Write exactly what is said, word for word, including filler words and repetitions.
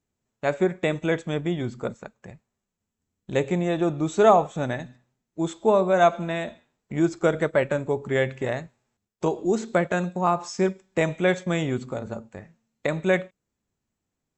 या फिर टेम्पलेट्स में भी यूज़ कर सकते हैं। लेकिन ये जो दूसरा ऑप्शन है उसको अगर आपने यूज़ करके पैटर्न को क्रिएट किया है तो उस पैटर्न को आप सिर्फ टेम्पलेट्स में ही यूज़ कर सकते हैं। टेम्पलेट